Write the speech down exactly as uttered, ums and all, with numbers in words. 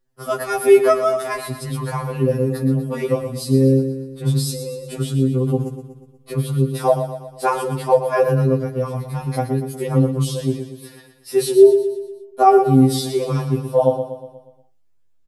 喝咖啡刚刚开始接触咖啡的人可能会有一些就是心就是有种就是跳加速跳快的那种感觉，好像感觉非常的不适应。其实当你适应完以后，